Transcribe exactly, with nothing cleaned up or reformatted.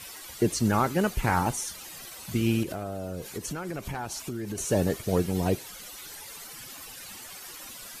it's not going to pass the uh, it's not going to pass through the Senate more than likely.